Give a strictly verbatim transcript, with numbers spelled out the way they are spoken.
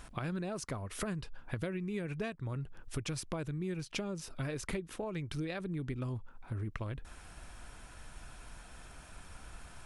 I am an Asgard friend. I very near that one, for just by the merest chance I escaped falling to the avenue below, I replied.